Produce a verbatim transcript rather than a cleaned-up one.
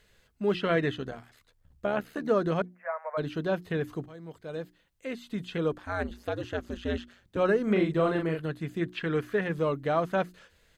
مشاهده شده است. بر اساس داده‌های جمع‌آوری شده از تلسکوپ‌های مختلف، اچ تی چهل و پنج صد و شصت و شش دارای میدان مغناطیسی چهل و سه هزار گاوس است